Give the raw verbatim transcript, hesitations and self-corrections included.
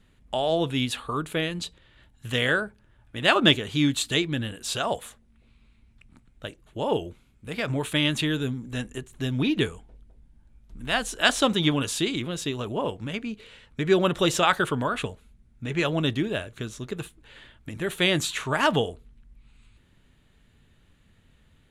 all of these herd fans there, I mean, that would make a huge statement in itself. Like, whoa, they got more fans here than than it's, than we do. That's that's something you want to see. You want to see, like, whoa, maybe maybe I want to play soccer for Marshall. Maybe I want to do that because look at the, I mean, their fans travel.